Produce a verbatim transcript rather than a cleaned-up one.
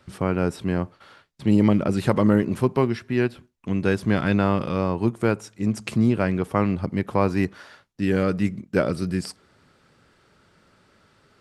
Fall, da ist mir, ist mir jemand, also ich habe American Football gespielt und da ist mir einer äh, rückwärts ins Knie reingefallen und hat mir quasi die, die, der, also das